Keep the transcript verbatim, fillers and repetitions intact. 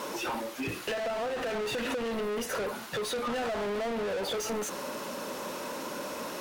La parole est à Monsieur le Premier ministre, pour soutenir l'amendement numéro soixante-six.